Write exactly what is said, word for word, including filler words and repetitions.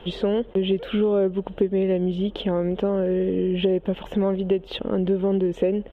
du son. J'ai toujours beaucoup aimé la musique et en même temps, euh, j'avais pas forcément envie d'être sur un devant de scène.